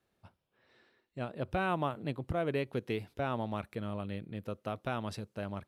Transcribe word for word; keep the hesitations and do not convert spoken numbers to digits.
Ja, ja pääoma, niin kuin private equity pääomamarkkinoilla, niin, niin tota, pääomasijoittajamar-